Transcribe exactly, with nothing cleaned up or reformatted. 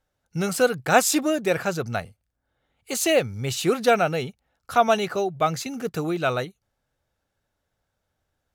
नोंसोर गासिबो देरखाजोबनाय! एसे मेस्युर जानानै खामानिखौ बांसिन गोथौवै लालाय!